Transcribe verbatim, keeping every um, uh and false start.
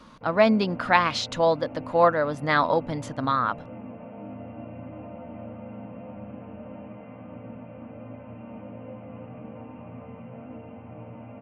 A rending crash told that the corridor was now open to the mob.